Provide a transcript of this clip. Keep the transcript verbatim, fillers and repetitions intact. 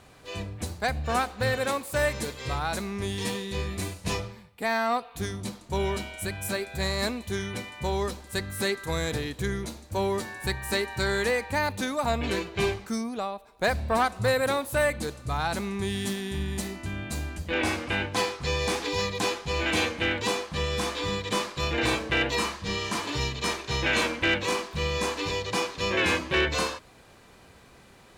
Pepper hot, baby, don't say goodbye to me. Count two, four, six, eight, ten, two, four, six, eight, twenty, two, four, six, eight, thirty, count to a hundred, cool off. Pepper hot, baby, don't say goodbye to me.